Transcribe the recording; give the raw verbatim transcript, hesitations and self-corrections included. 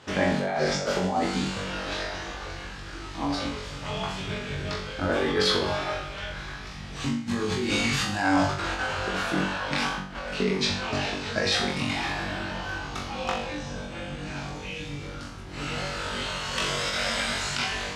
Playing bad is like a Mikey. Awesome. Alright, I guess we'll relieve for now. Cage. Hi, sweetie.